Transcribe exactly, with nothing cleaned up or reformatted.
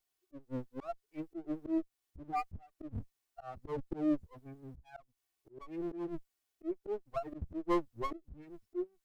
we rush into injury, do not practice uh, those days, or when we have landing issues, wide receivers, right hamstrings,